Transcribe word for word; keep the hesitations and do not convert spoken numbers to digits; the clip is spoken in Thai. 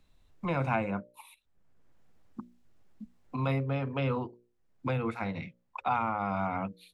แมวไทยครับไม่ไม่ไม่รู้ไม่รู้ไทยไหนอ่า